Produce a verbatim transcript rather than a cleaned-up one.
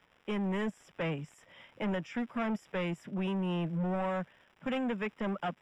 in this space, in the true crime space, we need more putting the victim up